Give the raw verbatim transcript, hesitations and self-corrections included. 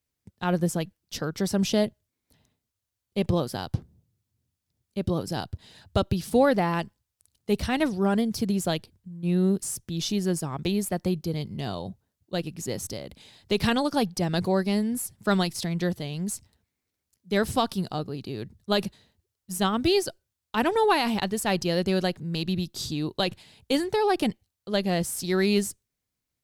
out of this like church or some shit, it blows up. It blows up. But before that, they kind of run into these like new species of zombies that they didn't know like existed. They kind of look like Demogorgons from like Stranger Things. They're fucking ugly, dude. Like zombies, I don't know why I had this idea that they would like maybe be cute. Like, isn't there like an like a series